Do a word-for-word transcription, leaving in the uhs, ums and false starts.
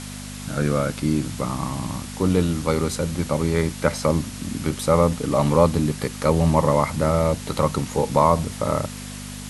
ايوه اكيد ما كل الفيروسات دي طبيعي بتحصل بسبب الامراض اللي بتتكون مرة واحدة بتتراكم فوق بعض،